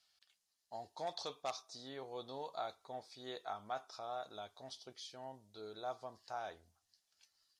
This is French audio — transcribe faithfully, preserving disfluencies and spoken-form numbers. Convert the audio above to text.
En contrepartie, Renault a confié à Matra la construction de l'Avantime.